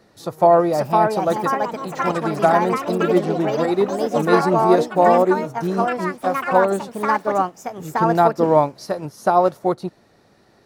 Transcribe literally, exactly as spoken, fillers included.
Safari, I hand selected each one of these diamonds, individually graded, amazing V S quality, D, E, F colors. You cannot go wrong. Set in solid fourteen.